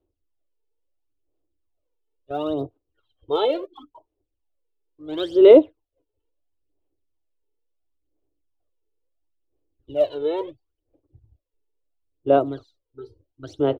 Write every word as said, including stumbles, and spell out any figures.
اه، ما ينفع. منزل ايه؟ لا امان. لا، ما ما ما سمعت.